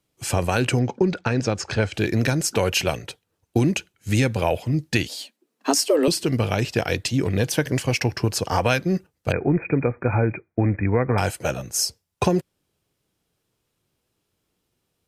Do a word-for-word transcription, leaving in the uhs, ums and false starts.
Verwaltung und Einsatzkräfte in ganz Deutschland. Und wir brauchen dich. Hast du Lust, im Bereich der I T- und Netzwerkinfrastruktur zu arbeiten? Bei uns stimmt das Gehalt und die Work-Life-Balance. Komm